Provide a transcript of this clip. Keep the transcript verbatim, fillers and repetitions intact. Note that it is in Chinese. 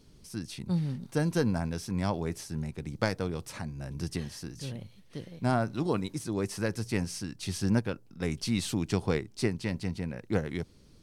事情，嗯，真正难的是你要维持每个礼拜都有产能这件事情。对对。那如果你一直维持在这件事，其实那个累计数就会渐渐渐渐的越来越